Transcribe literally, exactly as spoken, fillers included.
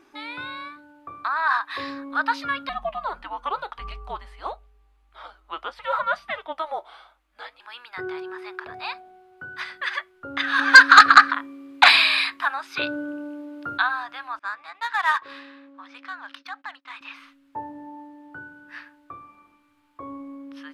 ああ、私の言ってることなんてわからなくて結構ですよ。私が話してることも何にも意味なんてありませんからね。楽しい。ああ、でも残念ながらお時間が来ちゃったみたいです。